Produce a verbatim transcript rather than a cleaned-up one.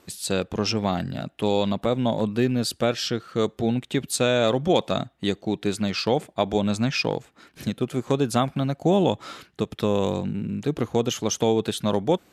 це проживання, то, напевно, один із перших пунктів – це робота, яку ти знайшов або не знайшов. І тут виходить замкнене коло. Тобто ти приходиш влаштовуватись на роботу,